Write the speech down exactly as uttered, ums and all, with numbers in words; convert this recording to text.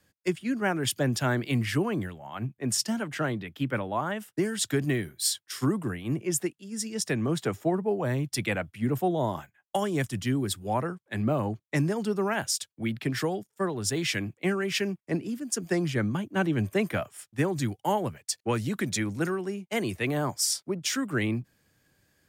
If you'd rather spend time enjoying your lawn instead of trying to keep it alive, there's good news. TruGreen is the easiest and most affordable way to get a beautiful lawn. All you have to do is water and mow, and they'll do the rest. Weed control, fertilization, aeration, and even some things you might not even think of. They'll do all of it, while you can do literally anything else. With TruGreen,